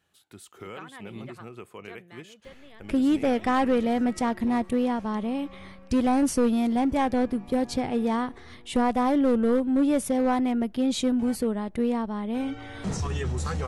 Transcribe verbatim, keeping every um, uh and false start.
ခရီးသည်ကားတွေလည်းမကြာခဏတွေ့ရပါတယ်ဒီလမ်းဆိုရင်လမ်းပြတော်သူပြောချက်အရာရွာတိုင်းလိုလိုမူရစ်ဆဲဝါးနဲ့မကင်းရှင်းဘူးဆိုတာတွေ့ရပါတယ်ဆော်ရည်ဘူဆန်းကျော